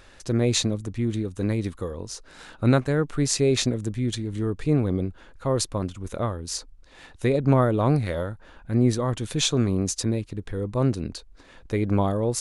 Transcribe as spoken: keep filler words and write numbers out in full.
estimation of the beauty of the native girls, and that their appreciation of the beauty of European women corresponded with ours. They admire long hair and use artificial means to make it appear abundant. They admire also